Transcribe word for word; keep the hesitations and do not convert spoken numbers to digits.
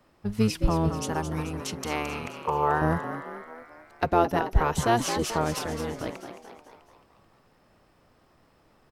These poems that I'm reading today are about that process, just how I started like